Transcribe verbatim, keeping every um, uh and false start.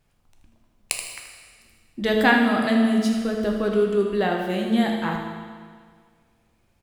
Ɖeka nɔ ene dzi ƒe teƒeɖoɖo blaeve nye